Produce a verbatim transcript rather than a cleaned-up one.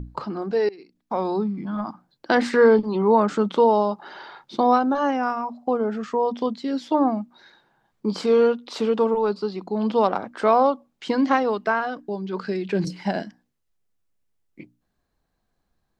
可能被炒鱿鱼嘛。但是你如果是做送外卖呀，或者是说做接送，你其实其实都是为自己工作来，只要平台有单，我们就可以挣钱。